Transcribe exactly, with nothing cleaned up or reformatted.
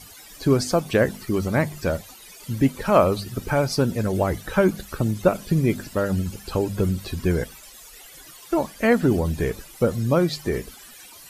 to a subject who was an actor, because the person in a white coat conducting the experiment told them to do it. Not everyone did, but most did.